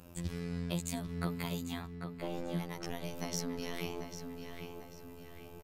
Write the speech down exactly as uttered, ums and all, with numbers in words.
Hecho con cariño, con cariño. La naturaleza es un viaje, es un viaje, es un viaje.